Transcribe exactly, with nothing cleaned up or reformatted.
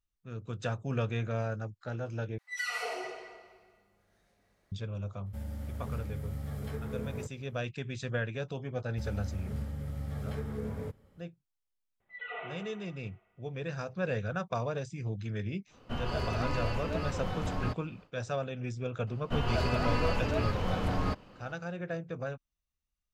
अ, कुछ चाकू लगेगा ना कलर लगेगा। टेंशन वाला काम कि पकड़ ले कोई। अगर मैं किसी के बाइक के पीछे बैठ गया तो भी पता नहीं चलना चाहिए। हाँ। नहीं नहीं नहीं नहीं नहीं, वो मेरे हाथ में रहेगा ना, पावर ऐसी होगी मेरी। जब मैं बाहर जाऊंगा तो मैं सब कुछ बिल्कुल पैसा वाला इनविजिबल कर दूंगा, कोई देख ही नहीं पाएगा और टच भी नहीं कर पाएगा। खाना खाने के टाइम पे भाई